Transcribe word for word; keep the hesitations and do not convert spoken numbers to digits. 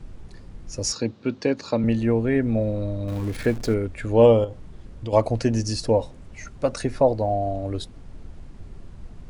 Ça serait peut-être améliorer mon le fait, euh, tu vois, euh, de raconter des histoires. Je suis pas très fort dans le